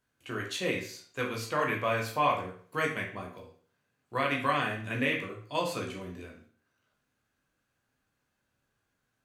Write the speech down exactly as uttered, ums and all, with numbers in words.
after a chase that was started by his father, Greg McMichael. Roddy Bryan, a neighbor, also joined in.